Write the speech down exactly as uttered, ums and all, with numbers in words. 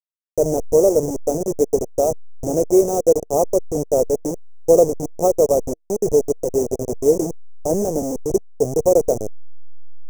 ತನ್ನ ಕೊಳಲನ್ನು ತಂಗಿಗೆ ಕೊಡುತ್ತಾ, ನನಗೇನಾದರೂ ಆಪತ್ತುಂಟಾದಲ್ಲಿ ಕೊಳಲು ವಿಭಾಗವಾಗಿ ಕೂಡಿ ಹೋಗುತ್ತದೆ ಎಂದು ಹೇಳಿ ಅಣ್ಣನನ್ನು ಹುಡುಕಿಕೊಂಡು ಹೊರಟನು.